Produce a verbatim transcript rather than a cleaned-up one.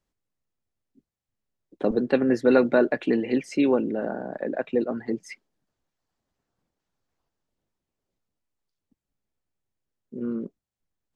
طب انت بالنسبة لك بقى الاكل الهيلسي ولا الاكل الانهيلسي؟ مم.